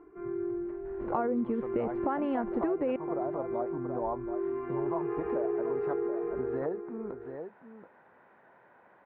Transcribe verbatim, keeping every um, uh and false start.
Orange juice tastes funny after two days. Einfach war enorm, enorm bitter. Also ich habe selten, selten